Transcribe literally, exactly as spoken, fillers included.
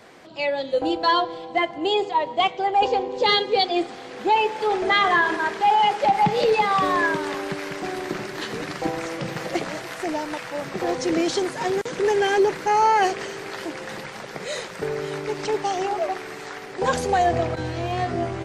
Aaron Lumitaw. That means our declamation champion is grade two Nara Mateo Echeverria. Salamat po. Congratulations, anak. Nanalo ka. Picture tayo. Anak, smile naman.